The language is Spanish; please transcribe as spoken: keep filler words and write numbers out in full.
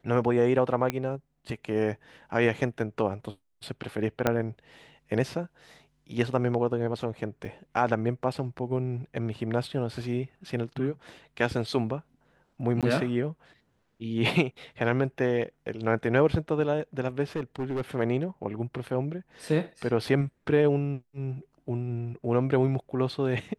No me podía ir a otra máquina si es que había gente en todas. Entonces preferí esperar en, en esa. Y eso también me acuerdo que me pasó con gente. Ah, también pasa un poco en, en mi gimnasio, no sé si, si en el tuyo, que hacen zumba muy, muy ¿Ya? seguido. Y generalmente el noventa y nueve por ciento de, la- de las veces el público es femenino o algún profe hombre, Sí. pero siempre un, un, un hombre muy musculoso de,